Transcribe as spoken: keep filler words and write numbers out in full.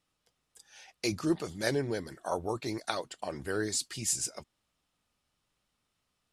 A group of men and women are working out on various pieces of